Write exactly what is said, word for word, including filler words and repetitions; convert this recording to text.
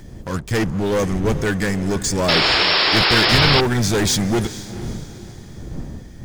are capable of and what their game looks like if they're in an organization with